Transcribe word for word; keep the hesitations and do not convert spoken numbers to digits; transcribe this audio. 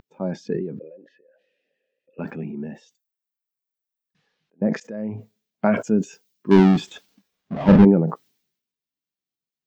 entire city of Valencia. Luckily he missed. The next day, battered, bruised, and hobbling on a